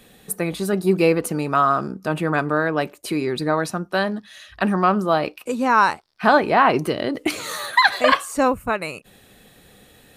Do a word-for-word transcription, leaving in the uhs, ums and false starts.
thing. She's like, you gave it to me, Mom. Don't you remember? Like two years ago or something. And her mom's like, yeah. Hell yeah, I did. It's so funny.